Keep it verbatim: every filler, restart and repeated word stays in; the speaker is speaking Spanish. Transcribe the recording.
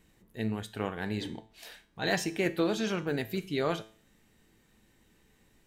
en nuestro organismo, ¿vale? Así que todos esos beneficios